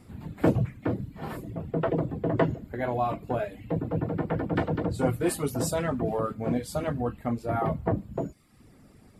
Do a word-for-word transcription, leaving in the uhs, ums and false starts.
I got a lot of play. So if this was the center board, when the center board comes out,